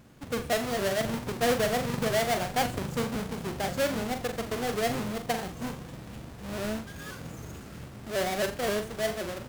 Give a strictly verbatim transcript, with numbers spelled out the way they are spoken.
pensando de haber disfrutado y de haberme llevado a la cárcel sin justificación, no porque tengo ya mi nieta aquí. ¿No? De haber todo eso, de haber